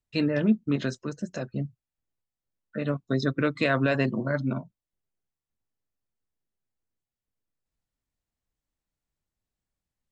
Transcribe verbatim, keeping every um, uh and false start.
En general mi, mi respuesta está bien, pero pues yo creo que habla del lugar, ¿no?